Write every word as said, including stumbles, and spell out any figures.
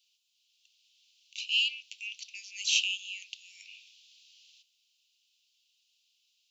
Фильм «Пункт назначения два».